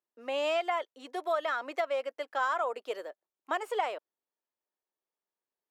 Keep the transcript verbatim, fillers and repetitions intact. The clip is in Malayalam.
മേലാൽ ഇതുപോലെ അമിത വേഗത്തിൽ കാർ ഓടിക്കരുത്, മനസ്സിലായോ?